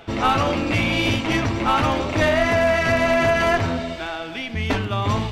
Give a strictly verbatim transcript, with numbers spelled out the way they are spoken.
I don't need you, I don't care.